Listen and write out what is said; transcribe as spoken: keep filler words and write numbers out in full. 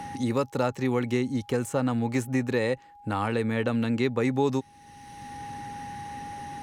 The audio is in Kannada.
ಇವತ್ತ್ ರಾತ್ರಿ ಒಳ್ಗೆ ಈ ಕೆಲ್ಸನ ಮುಗಿಸ್ದಿದ್ರೆ ನಾಳೆ ಮೇಡಮ್ ನಂಗೆ ಬೈಬೋದು.